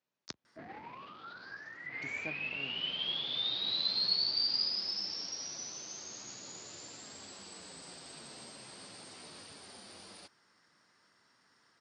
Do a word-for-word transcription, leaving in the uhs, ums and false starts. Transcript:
Бесогон.